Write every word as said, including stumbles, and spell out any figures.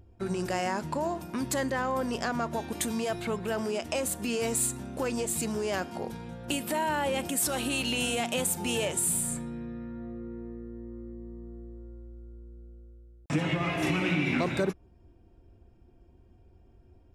runinga yako, mtandaoni ama kwa kutumia programu ya S B S kwenye simu yako. Idhaa ya Kiswahili ya S B S.